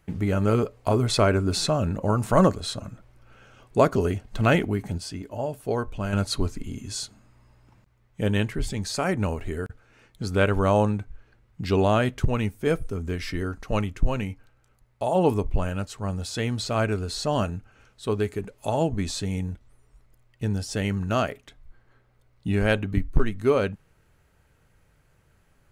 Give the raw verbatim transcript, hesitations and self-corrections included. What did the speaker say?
be on the other side of the sun or in front of the sun. Luckily, tonight we can see all four planets with ease. An interesting side note here is that around July twenty-fifth of this year, twenty twenty, all of the planets were on the same side of the sun, so they could all be seen in the same night. You had to be pretty good